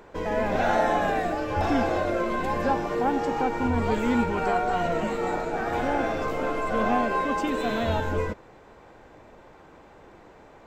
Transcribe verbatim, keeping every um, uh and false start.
जब पंच तत्व में विलीन हो जाता है तो जो है कुछ ही समय आपको